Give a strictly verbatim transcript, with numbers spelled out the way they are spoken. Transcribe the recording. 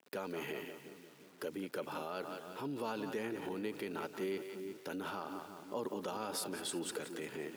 کامیں ہیں۔ کبھی کبھار ہم والدین ہونے کے ناطے تنہا اور اداس محسوس کرتے ہیں۔